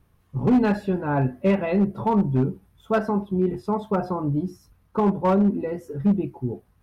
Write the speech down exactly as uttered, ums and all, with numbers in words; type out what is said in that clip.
Rue Nationale R N trente-deux, soixante mille cent soixante-dix Cambronne-lès-Ribécourt